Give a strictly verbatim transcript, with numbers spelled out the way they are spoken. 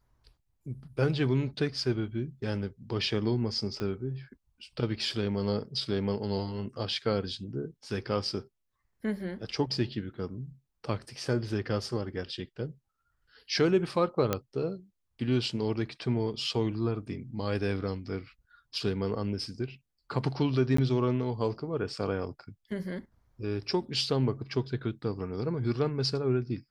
Bence bunun tek sebebi, yani başarılı olmasının sebebi, tabii ki Süleyman'a Süleyman Onalan'ın aşkı haricinde zekası. Hı hı. Ya çok zeki bir kadın. Taktiksel bir zekası var gerçekten. Şöyle bir fark var hatta. Biliyorsun oradaki tüm o soylular diyeyim. Mahidevran'dır, Süleyman'ın annesidir. Kapıkulu dediğimiz oranın o halkı var ya, saray halkı. Hı hı. Ee, çok üstten bakıp çok da kötü davranıyorlar ama Hürrem mesela öyle değil.